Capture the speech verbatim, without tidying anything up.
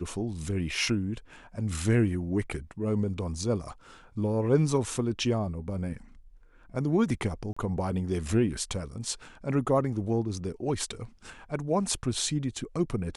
beautiful, very shrewd, and very wicked Roman donzella, Lorenzo Feliciano by name. And the worthy couple, combining their various talents and regarding the world as their oyster, at once proceeded to open it